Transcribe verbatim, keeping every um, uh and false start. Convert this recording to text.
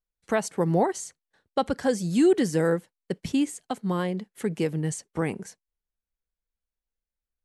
expressed remorse, but because you deserve the peace of mind forgiveness brings.